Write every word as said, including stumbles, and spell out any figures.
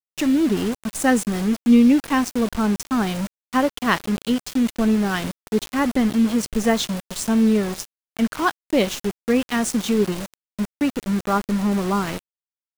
Mister Moody of Sesmond, near Newcastle upon Tyne, had a cat in eighteen twenty-nine, which had been in his possession for some years, and caught fish with great assiduity, and frequently brought them home alive.